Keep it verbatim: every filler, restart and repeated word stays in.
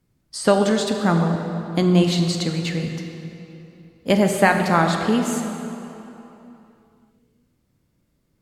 soldiers to crumble, and nations to retreat. It has sabotaged peace,